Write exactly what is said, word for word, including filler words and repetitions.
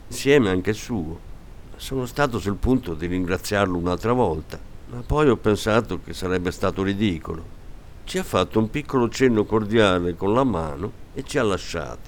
insieme anche il suo. Sono stato sul punto di ringraziarlo un'altra volta, ma poi ho pensato che sarebbe stato ridicolo. Ci ha fatto un piccolo cenno cordiale con la mano e ci ha lasciati.